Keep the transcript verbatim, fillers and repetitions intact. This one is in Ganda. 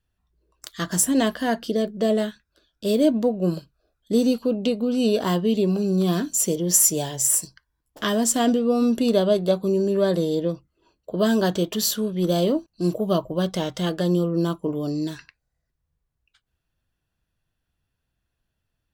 Akasana kaakira ddala era ebbugumu liri ku ddiguli abiri mu nnya Selusiyasi. Abasambi b'omupiira bajja kunyumirwa leero kubanga tetusuubirayo nkuba kubataataaganya olunaku lwonna.